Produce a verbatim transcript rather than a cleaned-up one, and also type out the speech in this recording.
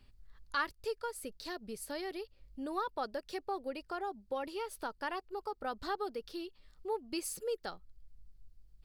ଆର୍ଥିକ ଶିକ୍ଷା ବିଷୟରେ ନୂଆ ପଦକ୍ଷେପଗୁଡ଼ିକର ବଢ଼ିଆ ସକାରାତ୍ମକ ପ୍ରଭାବ ଦେଖି ମୁଁ ବିସ୍ମିତ।